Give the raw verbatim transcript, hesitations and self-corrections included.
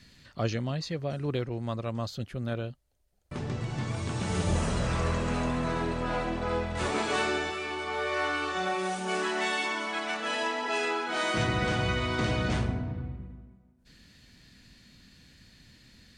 Այժմ այս եւ այլ լուրերով մանրամասնությունները։